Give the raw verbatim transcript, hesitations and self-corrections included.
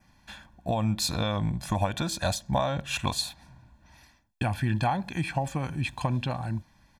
Und ähm, für heute ist erstmal Schluss. Ja, vielen Dank. Ich hoffe, ich konnte ein